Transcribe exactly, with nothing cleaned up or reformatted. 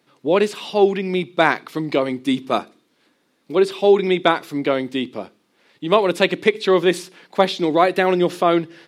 What is holding me back from going deeper? What is holding me back from going deeper? You might want to take a picture of this question or write it down on your phone.